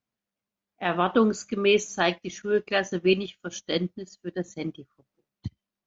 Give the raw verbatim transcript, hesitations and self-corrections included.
Erwartungsgemäß zeigt die Schulklasse wenig Verständnis für das Handyverbot.